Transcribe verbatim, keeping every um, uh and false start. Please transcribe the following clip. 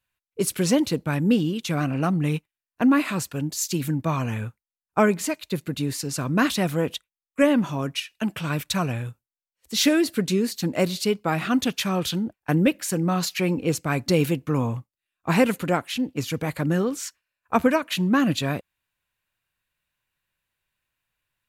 It's presented by me, Joanna Lumley, and my husband, Stephen Barlow. Our executive producers are Matt Everett, Graham Hodge and Clive Tullow. The show is produced and edited by Hunter Charlton, and mix and mastering is by David Bloor. Our head of production is Rebecca Mills. Our production manager